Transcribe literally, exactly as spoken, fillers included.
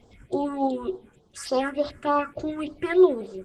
o server está com o I P novo.